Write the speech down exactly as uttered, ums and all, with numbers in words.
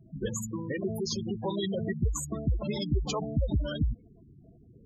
Best. Anything she do for me, not the best. Me, the job,